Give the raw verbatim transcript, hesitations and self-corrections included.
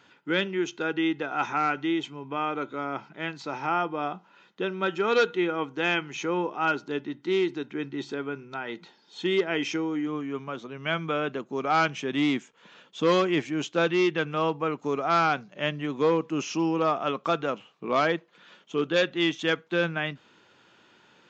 when you study the ahadith mubarakah and sahaba, then majority of them show us that it is the twenty-seventh night. See, I show you, you must remember the Quran Sharif. So if you study the noble Quran and you go to Surah Al-Qadr, right? So that is chapter nineteen.